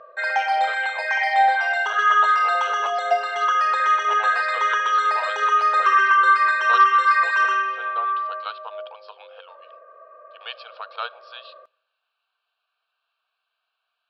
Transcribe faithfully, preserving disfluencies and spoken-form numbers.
Verkleiden sich